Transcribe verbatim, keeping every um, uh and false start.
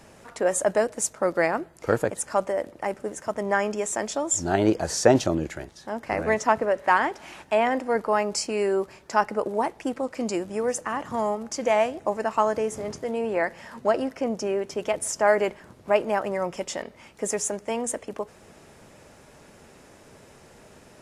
To us about this program. Perfect. It's called the, I believe it's called the ninety Essentials. ninety Essential Nutrients. Okay, right. We're going to talk about that, and we're going to talk about what people can do, viewers at home today, over the holidays and into the new year, what you can do to get started right now in your own kitchen, because there's some things that people